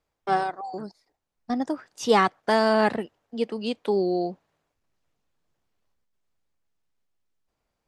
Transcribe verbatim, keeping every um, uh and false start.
Terus mana tuh Ciater gitu-gitu.